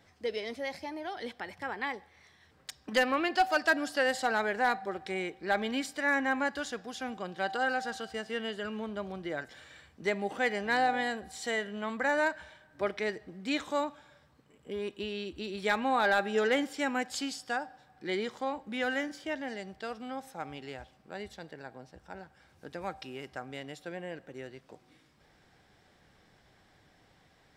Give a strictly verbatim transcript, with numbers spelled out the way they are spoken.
de violencia de género les parezca banal. De momento faltan ustedes a la verdad, porque la ministra Ana Mato se puso en contra de todas las asociaciones del mundo mundial de mujeres, nada más ser nombrada, porque dijo y, y, y llamó a la violencia machista, le dijo violencia en el entorno familiar. Lo ha dicho antes la concejala, lo tengo aquí eh, también, esto viene en el periódico.